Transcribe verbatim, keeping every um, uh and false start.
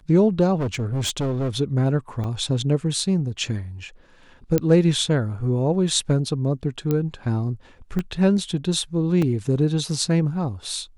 The old dowager who still lives at Manor Cross has never seen the change, but Lady Sarah, who always spends a month or two in town, pretends to disbelieve that it is the same house.